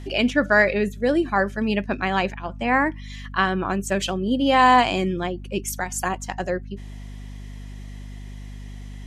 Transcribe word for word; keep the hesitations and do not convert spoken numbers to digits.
Introvert, it was really hard for me to put my life out there um, on social media and like express that to other people.